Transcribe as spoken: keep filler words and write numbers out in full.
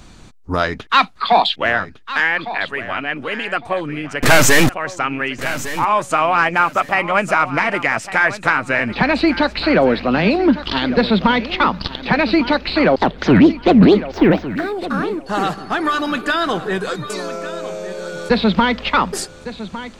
Right. Of course we're. Right. And course everyone, and Winnie the Pooh needs a cousin for some reason. Cousin. Also, I'm not the penguins of Madagascar's cousin. Tennessee Tuxedo is the name, and this is my chum, Tennessee Tuxedo. Hi, I'm, uh, I'm Ronald McDonald. And, uh, This is my chum. This is my